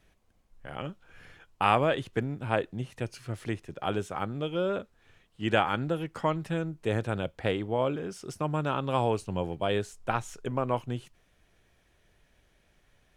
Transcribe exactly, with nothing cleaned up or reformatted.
Ja. Aber ich bin halt nicht dazu verpflichtet. Alles andere, jeder andere Content, der hinter einer Paywall ist, ist nochmal eine andere Hausnummer. Wobei es das immer noch nicht